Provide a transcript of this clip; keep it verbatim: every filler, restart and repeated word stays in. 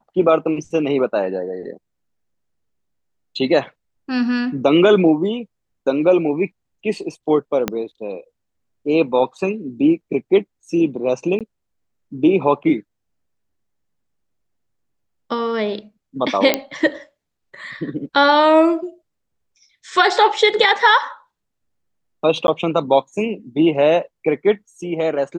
की बार तुमसे नहीं बताया जाएगा ये। ठीक है। हम्म हम्म। दंगल मूवी दंगल मूवी किस स्पोर्ट पर बेस्ड है? ए बॉक्सिंग, बी क्रिकेट, सी रेसलिंग, डी हॉकी। ओए बताओ। फर्स्ट ऑप्शन क्या था? फर्स्ट ऑप्शन था बॉक्सिंग, बी है क्रिकेट, सी है रेसलिंग,